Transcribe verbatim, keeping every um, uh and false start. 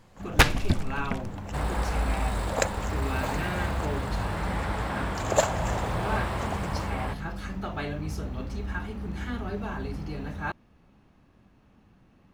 กดไลค์เพจของเรากดแชร์สุวรรณโกลชัยนะครับเพราะว่าแชร์ครับครั้งต่อไปเรามีส่วนลดที่พักให้คุณห้าร้อยบาทเลยทีเดียวนะครับ